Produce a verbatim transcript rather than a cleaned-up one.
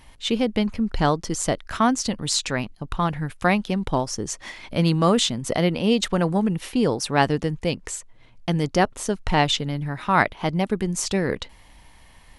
She had been compelled to set constant restraint upon her frank impulses and emotions at an age when a woman feels rather than thinks, and the depths of passion in her heart had never been stirred.